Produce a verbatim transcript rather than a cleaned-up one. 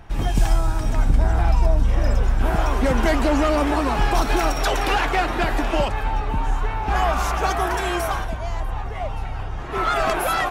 You big gorilla motherfucker! Don't black ass back and forth! Oh, struggle knees!